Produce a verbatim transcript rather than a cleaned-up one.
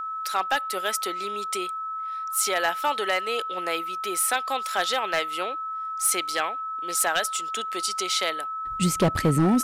notre impact reste limité. Si à la fin de l'année, on a évité cinquante trajets en avion, c'est bien, mais ça reste une toute petite échelle. Jusqu'à présent,